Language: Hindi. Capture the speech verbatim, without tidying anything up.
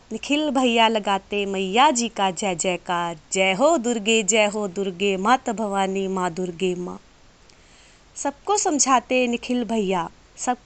निखिल भैया लगाते मैया जी का जय जयकार, जय हो दुर्गे जय हो दुर्गे माता भवानी माँ दुर्गे माँ। सबको समझाते निखिल भैया, सब